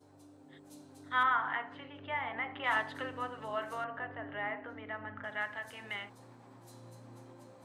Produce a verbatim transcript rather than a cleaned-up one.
हाँ, एक्चुअली क्या है ना कि आजकल बहुत वॉर-वॉर का चल रहा है, तो मेरा मन कर रहा था कि मैं